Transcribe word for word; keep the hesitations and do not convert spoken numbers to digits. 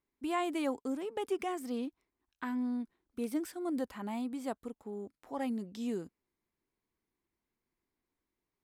बे आयदायाव ओरैबादि गाज्रि, आं बेजों सोमोन्दो थानाय बिजाबफोरखौ फरायनो गियो।